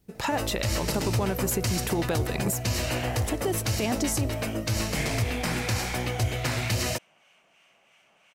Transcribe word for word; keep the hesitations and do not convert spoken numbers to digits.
Perch it on top of one of the city's tall buildings. It's like this fantasy...